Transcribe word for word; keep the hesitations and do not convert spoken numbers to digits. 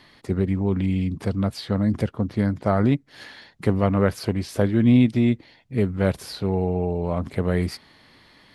per i voli internazionali, intercontinentali che vanno verso gli Stati Uniti e verso anche paesi